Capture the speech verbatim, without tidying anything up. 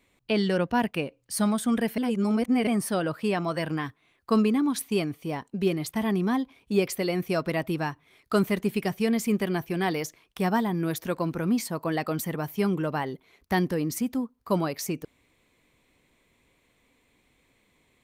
En Loro Parque somos un referente en zoología moderna. Combinamos ciencia, bienestar animal y excelencia operativa, con certificaciones internacionales que avalan nuestro compromiso con la conservación global, tanto in situ como ex situ.